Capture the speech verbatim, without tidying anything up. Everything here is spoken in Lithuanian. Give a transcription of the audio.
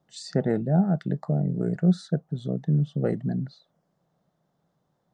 Seriale atliko įvairius epizodinius vaidmenis.